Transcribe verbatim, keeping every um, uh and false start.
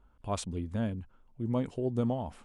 Possibly then we might hold them off.